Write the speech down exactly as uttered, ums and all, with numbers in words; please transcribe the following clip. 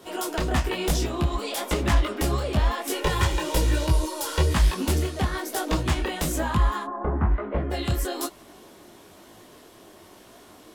И громко прокричу: я тебя люблю, я тебя люблю. Мы взлетаем с тобой в небеса.